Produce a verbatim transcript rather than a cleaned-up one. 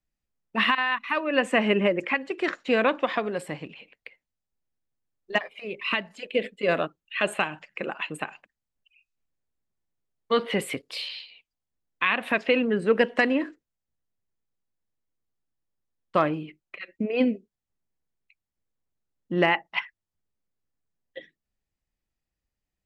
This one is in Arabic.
هاحاول أسهّلها لِك، هادّيكِ اختيارات وأحاول أسهّلها لِك. لأ في، هادّيكِ اختيارات، هاساعدِك، لأ هاساعدِك. بُصّي يا ستّي، عارفة فيلم الزوجة التانية؟ طيب كانت مين لأ.